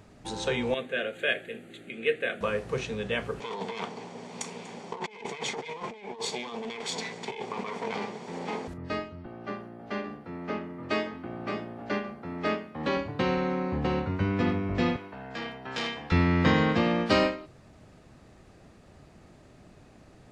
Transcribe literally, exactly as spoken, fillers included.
And so you want that effect, and you can get that by pushing the damper. Okay, thanks for being with me. We'll see you on the next tape. Bye-bye for now.